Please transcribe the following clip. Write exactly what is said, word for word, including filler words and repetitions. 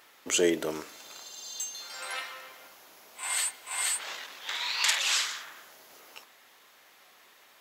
dobrze idą.